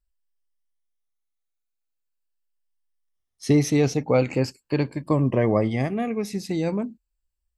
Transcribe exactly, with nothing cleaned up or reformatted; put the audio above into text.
Sí, sí, ya sé cuál, que es, creo que con Raguayana, algo así se llaman.